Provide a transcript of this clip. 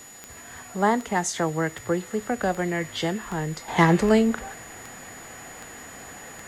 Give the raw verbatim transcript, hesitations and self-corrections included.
Lancaster worked briefly for Governor Jim Hunt, handling